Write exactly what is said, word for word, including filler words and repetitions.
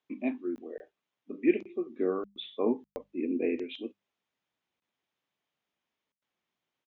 from everywhere. The beautiful girl spoke of the invaders with